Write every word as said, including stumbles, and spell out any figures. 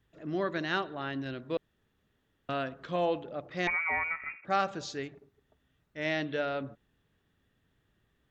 more of an outline than a book, uh, called A Path to Prophecy. And uh,